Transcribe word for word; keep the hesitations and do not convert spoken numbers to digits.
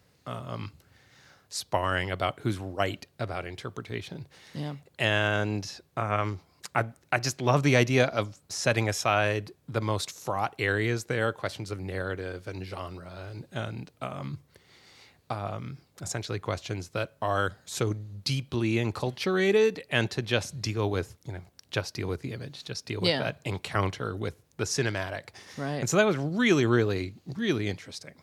um, sparring about who's right about interpretation. Yeah. And um, I I just love the idea of setting aside the most fraught areas there, questions of narrative and genre, and and um, um, essentially questions that are so deeply enculturated, and to just deal with, you know, just deal with the image, just deal with yeah. that encounter with the cinematic. Right. And so that was really, really, really interesting.